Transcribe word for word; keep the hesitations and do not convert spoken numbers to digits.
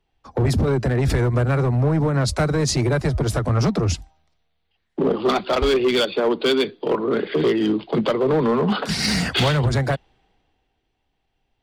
Obispo de Tenerife, don Bernardo, muy buenas tardes y gracias por estar con nosotros. Pues buenas tardes y gracias a ustedes por eh, contar con uno, ¿no? Bueno, pues encantado.